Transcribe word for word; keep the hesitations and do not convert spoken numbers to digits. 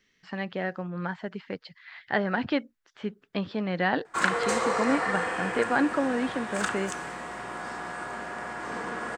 persona queda como más satisfecha. Además que si, en general en Chile se come bastante pan, como dije, entonces